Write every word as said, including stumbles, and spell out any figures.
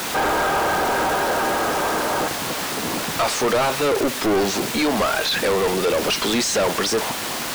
A Forada, o Povo e o Mar é o nome da nova exposição presente